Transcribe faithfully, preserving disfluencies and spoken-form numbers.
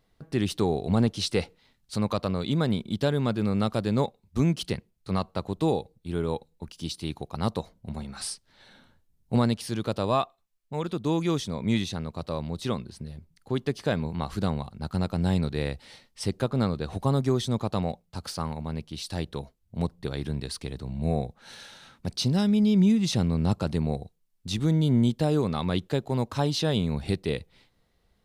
っている人をお招きして、その方の今に至るまでの中での分岐点となったことをいろいろお聞きしていこうかなと思います。お招きする方は、俺と同業種のミュージシャンの方はもちろんですね、こういった機会もまあ普段はなかなかないので、せっかくなので他の業種の方もたくさんお招きしたいと思ってはいるんですけれども、まあ、ちなみにミュージシャンの中でも自分に似たような、まあ、一回この会社員を経て